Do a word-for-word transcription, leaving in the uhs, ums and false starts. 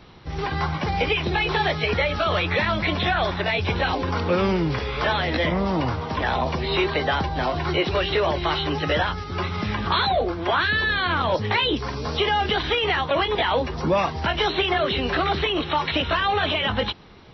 Is it Spaceology, Dave Bowie? Ground control to Major Tom? Boom. No, is it? Oh. No, stupid that. No, it's much too old-fashioned to be that. Oh, wow! Hey, do you know I've just seen out the window? What? I've just seen Ocean Colour sing Foxy Fowler get up a...